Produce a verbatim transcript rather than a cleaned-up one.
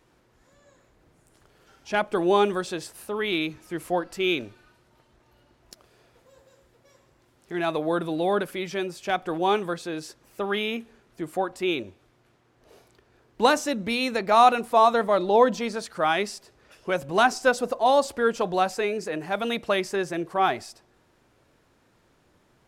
chapter one, verses three through fourteen. Hear now the word of the Lord, Ephesians chapter one, verses three through fourteen. Blessed be the God and Father of our Lord Jesus Christ, who hath blessed us with all spiritual blessings in heavenly places in Christ,